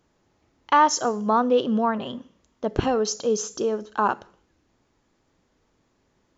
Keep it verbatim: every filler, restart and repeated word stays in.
As of Monday morning, the post is still up.